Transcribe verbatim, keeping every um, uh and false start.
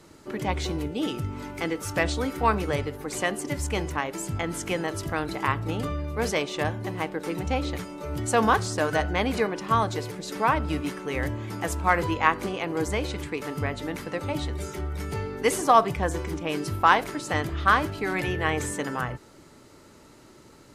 protection you need, and it's specially formulated for sensitive skin types and skin that's prone to acne, rosacea, and hyperpigmentation. So much so that many dermatologists prescribe U V Clear as part of the acne and rosacea treatment regimen for their patients. This is all because it contains five percent high-purity niacinamide.